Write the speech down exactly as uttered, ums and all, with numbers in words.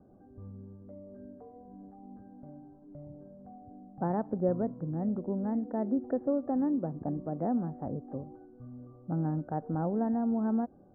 para pejabat dengan dukungan Kadhi Kesultanan Banten pada masa itu mengangkat Maulana Muhammad